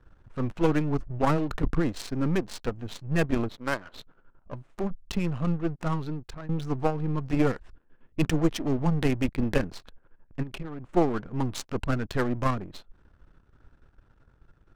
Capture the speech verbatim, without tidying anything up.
from floating with wild caprice in the midst of this nebulous mass of fourteen hundred thousand times the volume of the earth, into which it will one day be condensed and carried forward amongst the planetary bodies.